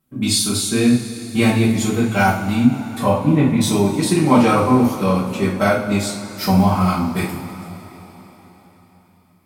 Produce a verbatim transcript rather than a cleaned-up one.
بیست و سه یعنی اپیزود قبلی تا این اپیزود یه سری ماجراها رخ داد که بد نیست شما هم بدونید.